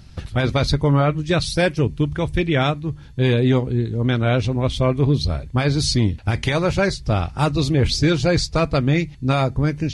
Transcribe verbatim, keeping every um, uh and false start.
Mas vai ser comemorado no dia sete de outubro, que é o feriado eh, em, em homenagem ao Nossa Senhora do Rosário. Mas, assim, aquela já está. A dos Mercedes já está também na... Como é que